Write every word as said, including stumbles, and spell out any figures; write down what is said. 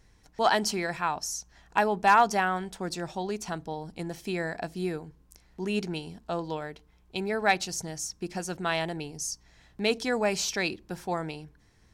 will enter your house. I will bow down towards your holy temple in the fear of you. Lead me, O Lord, in your righteousness because of my enemies. Make your way straight before me.